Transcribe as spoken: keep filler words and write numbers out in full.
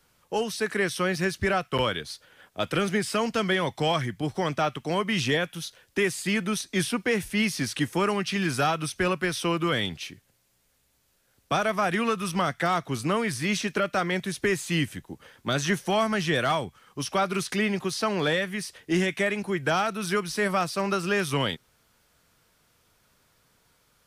ou secreções respiratórias. A transmissão também ocorre por contato com objetos, tecidos e superfícies que foram utilizados pela pessoa doente. Para a varíola dos macacos não existe tratamento específico, mas de forma geral, os quadros clínicos são leves e requerem cuidados e observação das lesões.